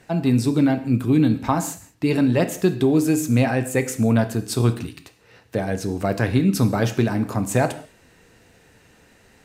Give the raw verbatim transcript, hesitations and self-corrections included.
den sogenannten grünen Pass, deren letzte Dosis mehr als sechs Monate zurückliegt. Wer also weiterhin zum Beispiel ein Konzert